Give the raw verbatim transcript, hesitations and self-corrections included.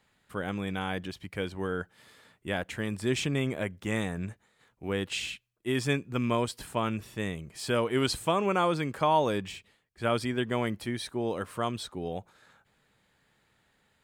for Emily and I, just because we're, yeah, transitioning again, which isn't the most fun thing. So it was fun when I was in college because I was either going to school or from school.